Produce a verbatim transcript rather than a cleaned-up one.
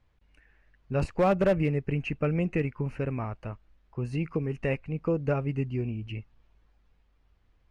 La squadra viene principalmente riconfermata, così come il tecnico Davide Dionigi.